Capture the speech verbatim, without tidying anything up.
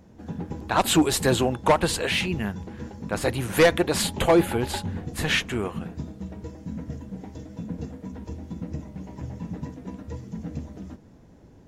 Dazu ist der Sohn Gottes erschienen, dass er die Werke des Teufels zerstöre.